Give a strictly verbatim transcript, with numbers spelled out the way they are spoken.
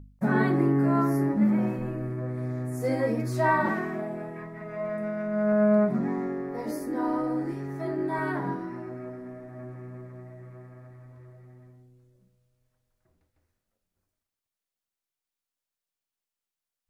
Finally calls her name, still you try. There's no leaving now.